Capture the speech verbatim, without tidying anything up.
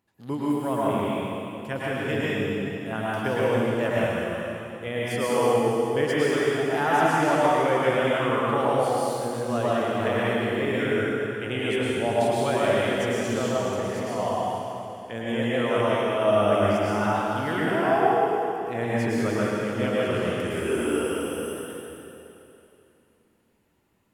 Luke from me, kept him hidden, and killed him ever. And so basically, as he's walking away, the emperor calls and is like, hey, Vader, and he just walks away and takes his gun and takes off. And then they're like, uh, he's not here now? And he's like, like,